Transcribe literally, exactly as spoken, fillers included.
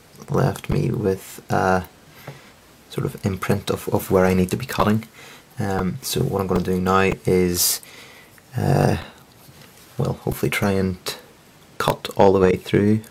left me with a sort of imprint of, of where I need to be cutting. Um, so what I'm going to do now is, uh, well, hopefully try and cut all the way through